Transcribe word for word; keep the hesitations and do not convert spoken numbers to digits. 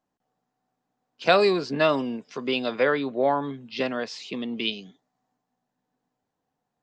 Kelly was known for being a very warm, generous human being.